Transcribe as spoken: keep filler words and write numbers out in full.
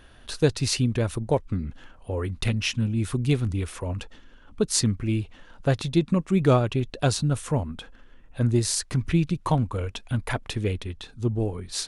not that he seemed to have forgotten or intentionally forgiven the affront, but simply that he did not regard it as an affront, and this completely conquered and captivated the boys.